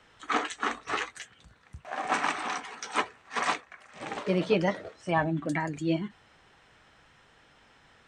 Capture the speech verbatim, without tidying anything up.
ये देखिए इधर सोयाबीन को डाल दिए हैं।